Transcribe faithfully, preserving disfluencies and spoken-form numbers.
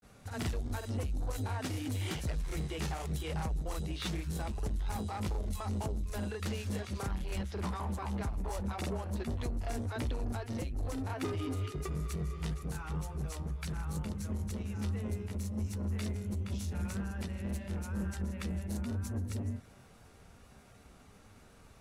I do, I take what I need. Every day out here, out on these streets, I move how I move my own melody. That's my hand to the mouth. I got what I want to do. As I do, I take what I need. I don't know, I don't know. These days, these days, shining, shining, shining.